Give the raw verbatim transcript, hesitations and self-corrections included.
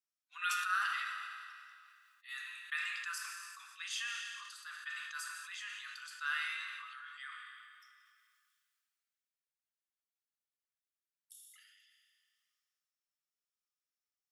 Uno está en, en pending task completion, otro está en pending task completion y otro está en under review.